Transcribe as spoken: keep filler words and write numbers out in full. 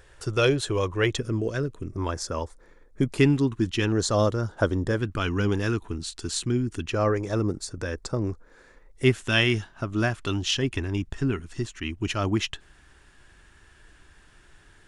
To those who are greater and more eloquent than myself, who kindled with generous ardour, have endeavoured by Roman eloquence to smooth the jarring elements of their tongue, if they have left unshaken any pillar of history which I wished